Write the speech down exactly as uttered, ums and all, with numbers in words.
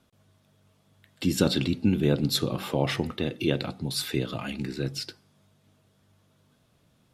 Die Satelliten werden zur Erforschung der Erdatmosphäre eingesetzt.